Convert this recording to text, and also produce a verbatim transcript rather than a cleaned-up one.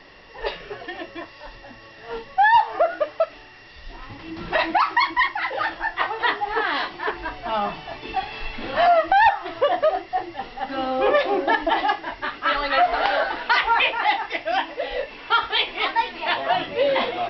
Oh. Go.